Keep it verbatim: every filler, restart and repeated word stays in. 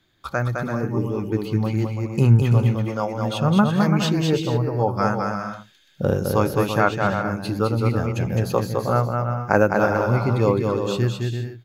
باختن تیم‌های بزرگ به تیم‌های اینچنینی نامونشان من همیشه یه احتمال واقعا سایت‌های شرط کردن چیزا رو میدم، چون احساس دارم عدد رقمایی که جابجا میشه